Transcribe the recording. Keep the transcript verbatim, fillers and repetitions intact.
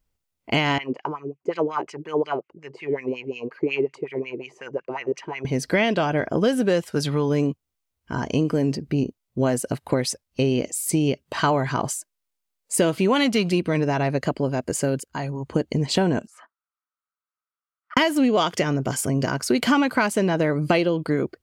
And um, did a lot to build up the Tudor Navy and create a Tudor Navy so that by the time his granddaughter Elizabeth was ruling, uh, England be, was, of course, a sea powerhouse. So if you want to dig deeper into that, I have a couple of episodes I will put in the show notes. As we walk down the bustling docks, we come across another vital group